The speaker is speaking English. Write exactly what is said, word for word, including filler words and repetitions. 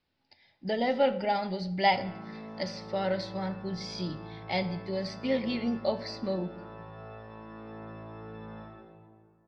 The level ground was black as far as one could see, and it was still giving off smoke.